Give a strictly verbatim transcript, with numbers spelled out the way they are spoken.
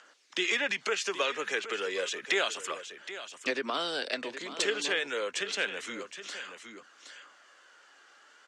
Det er et af de bedste valgplakatspillere, jeg har set. Det er også flot. Ja, det er meget androgynt. Tiltagende, tiltagende fyr.